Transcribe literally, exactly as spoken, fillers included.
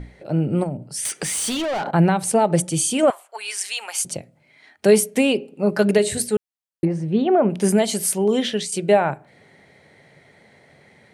Ну, сила, она в слабости, сила в уязвимости. То есть ты, когда чувствуешь уязвимым, ты, значит, слышишь себя.